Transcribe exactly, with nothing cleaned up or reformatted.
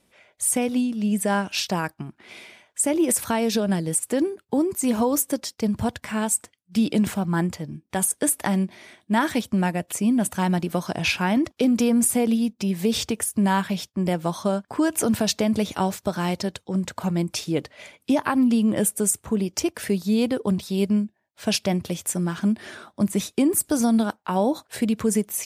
Sally Lisa Starken. Sally ist freie Journalistin und sie hostet den Podcast Die Informantin. Das ist ein Nachrichtenmagazin, das dreimal die Woche erscheint, in dem Sally die wichtigsten Nachrichten der Woche kurz und verständlich aufbereitet und kommentiert. Ihr Anliegen ist es, Politik für jede und jeden verständlich zu machen und sich insbesondere auch für die Position